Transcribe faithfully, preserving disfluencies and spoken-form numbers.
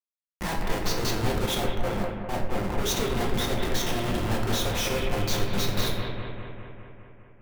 Haptics is a Microsoft partner offering hosted Microsoft Exchange and Microsoft SharePoint services.